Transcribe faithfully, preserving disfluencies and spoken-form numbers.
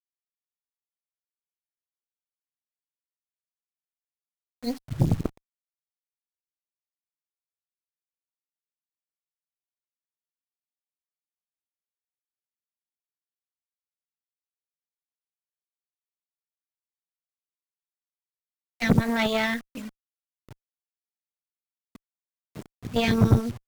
Hmm? Nyaman lah ya, yang